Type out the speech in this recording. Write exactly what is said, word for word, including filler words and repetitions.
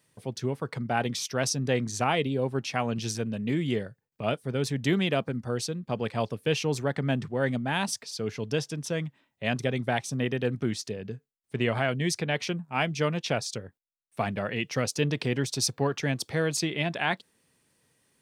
powerful tool for combating stress and anxiety over challenges in the new year. But for those who do meet up in person, public health officials recommend wearing a mask, social distancing, and getting vaccinated and boosted. For the Ohio News Connection, I'm Jonah Chester. Find our eight trust indicators to support transparency and accuracy